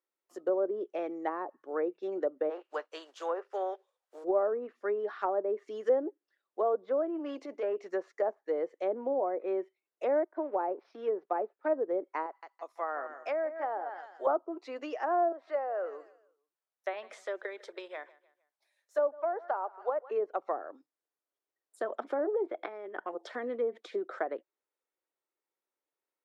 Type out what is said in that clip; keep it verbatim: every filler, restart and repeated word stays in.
responsibility and not breaking the bank with a joyful, worry-free holiday season? Well, joining me today to discuss this and more is Erica White. She is Vice President at Affirm. Erica, welcome to the O Show. Thanks. So great to be here. So first off, what is Affirm? So Affirm is an alternative to credit